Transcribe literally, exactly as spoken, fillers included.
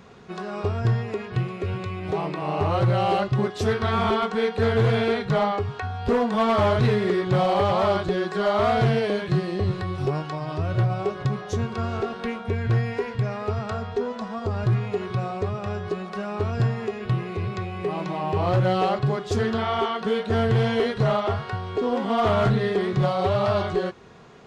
हमारा कुछ ना बिगड़ेगा, तुम्हारी लाज जाएगी। हमारा कुछ ना बिगड़ेगा, तुम्हारी लाज जाएगी। हमारा कुछ ना बिगड़ेगा, तुम्हारी लाज